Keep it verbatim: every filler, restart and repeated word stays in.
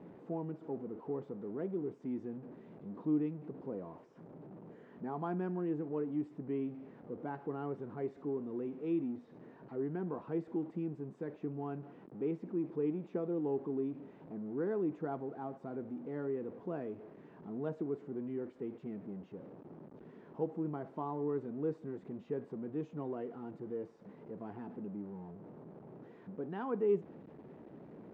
performance over the course of the regular season, including the playoffs. Now, my memory isn't what it used to be, but back when I was in high school in the late eighties, I remember high school teams in Section one basically played each other locally and rarely traveled outside of the area to play unless it was for the New York State Championship. Hopefully my followers and listeners can shed some additional light onto this if I happen to be wrong. But nowadays,